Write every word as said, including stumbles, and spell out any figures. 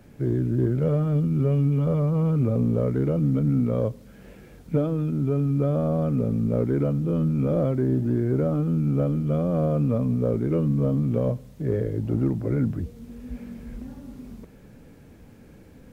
La la la la la la la la la la la la la la la la la. Eh, dove lo parli?